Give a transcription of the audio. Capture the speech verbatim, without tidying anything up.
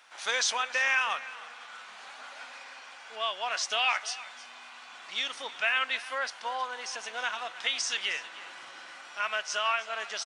First one down. Well, what a start. Beautiful boundary first ball, and then he says, I'm going to have a piece of you. Ahmadzai, I'm going to just